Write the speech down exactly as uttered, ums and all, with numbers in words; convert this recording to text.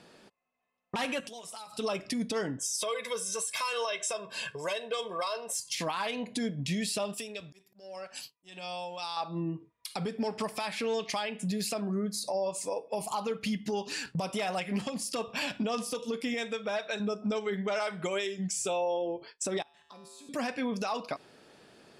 I get lost after like two turns, so it was just kind of like some random runs trying to do something a bit more, you know, um, a bit more professional, trying to do some routes of, of of other people, but yeah, like non-stop non-stop looking at the map and not knowing where I'm going. So so yeah, I'm super happy with the outcome.